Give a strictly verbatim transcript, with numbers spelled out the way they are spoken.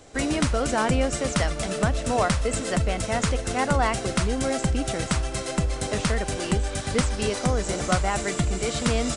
premium Bose audio system, and much more. This is a fantastic Cadillac with numerous features. They're sure to please. This vehicle is in above average condition in